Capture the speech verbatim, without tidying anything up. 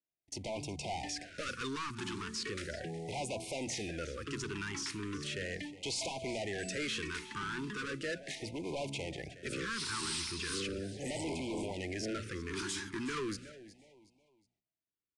It's a daunting task. But I love the Gillette Skin Guard. It has that fence in the middle. It gives it a nice, smooth shave. Just stopping that irritation, that burn that I get, is really life-changing. If you have allergy congestion, rubbing through your morning is nothing new. Your nose